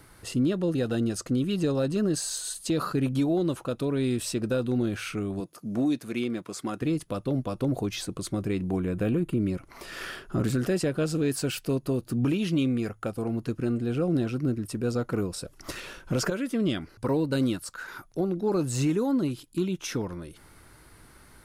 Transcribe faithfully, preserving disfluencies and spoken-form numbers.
Не был, я Донецк не видел. Один из тех регионов, которые всегда думаешь, вот будет время посмотреть, потом, потом хочется посмотреть более далекий мир. А в результате оказывается, что тот ближний мир, к которому ты принадлежал, неожиданно для тебя закрылся. Расскажите мне про Донецк. Он город зеленый или черный?